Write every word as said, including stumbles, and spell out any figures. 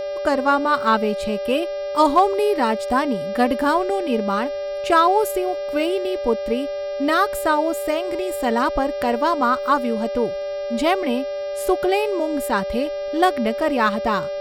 કરવામાં આવે છે કે અહોમની રાજધાની ગઢગાંવનું નિર્માણ ચાઓ સિઉ ક્વેઈની પુત્રી નાગ સાઓ સેંગની સલાહ પર કરવામાં આવ્યું હતું, જેમણે સુકલેનમુંગ સાથે લગ્ન કર્યા હતા.